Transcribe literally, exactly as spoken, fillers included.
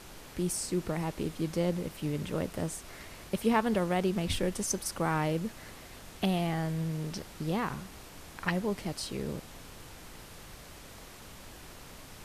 be super happy if you did, if you enjoyed this. If you haven't already, make sure to subscribe. And yeah, I will catch you